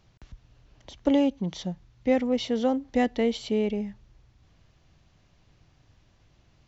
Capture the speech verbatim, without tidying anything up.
сплетница первый сезон пятая серия